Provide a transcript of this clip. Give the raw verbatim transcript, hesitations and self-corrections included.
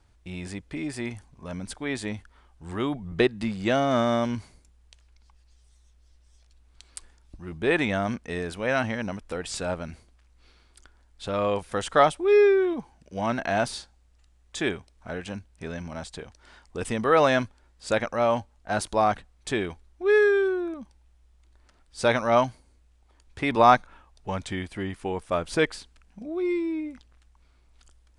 Easy peasy, lemon squeezy. Rubidium. Rubidium is way down here, number thirty-seven. So first cross, woo! one s two. Hydrogen, helium, one s two. Lithium, beryllium, second row, S block, two. Woo! Second row, P block, one, two, three, four, five, six. Wee!